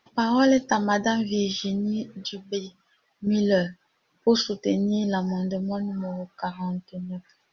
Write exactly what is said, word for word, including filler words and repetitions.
La parole est à Madame Virginie Duby-Muller, pour soutenir l'amendement numéro quarante-neuf.